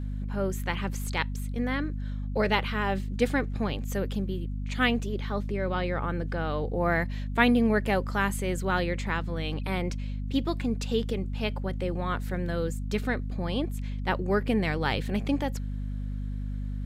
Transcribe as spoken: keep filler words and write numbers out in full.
posts that have steps in them or that have different points. So it can be trying to eat healthier while you're on the go or finding workout classes while you're traveling. And people can take and pick what they want from those different points that work in their life. And I think that's